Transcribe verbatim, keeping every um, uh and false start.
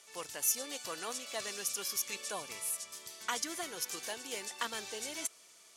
aportación económica de nuestros suscriptores. Ayúdanos tú también a mantener este